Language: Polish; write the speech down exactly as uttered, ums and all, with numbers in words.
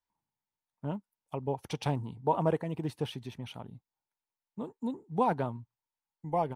nie? Albo w Czeczenii, bo Amerykanie kiedyś też się gdzieś mieszali. No, no błagam, błagam.